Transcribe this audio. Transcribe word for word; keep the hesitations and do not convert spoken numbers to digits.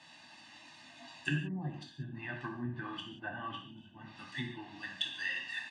There were lights in the upper windows of the houses when the people went to bed.